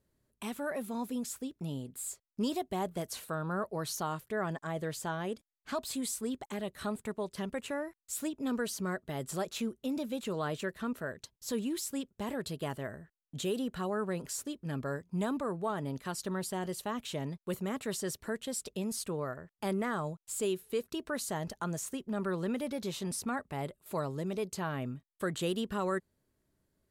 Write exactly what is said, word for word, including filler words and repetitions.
Ever-evolving sleep needs. Need a bed that's firmer or softer on either side? Helps you sleep at a comfortable temperature? Sleep Number smart beds let you individualize your comfort, so you sleep better together. J D Power ranks Sleep Number number one in customer satisfaction with mattresses purchased in-store. And now, save fifty percent on the Sleep Number limited edition smart bed for a limited time. For J D Power